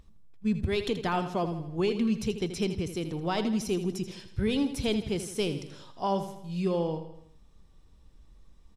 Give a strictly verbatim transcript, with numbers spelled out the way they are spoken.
we break it down from where do we take the ten percent? Why do we say, Wuti, bring ten percent of your